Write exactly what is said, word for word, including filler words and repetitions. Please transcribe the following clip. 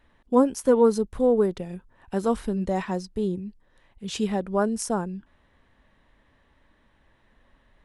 Once there was a poor widow, as often there has been, and she had one son.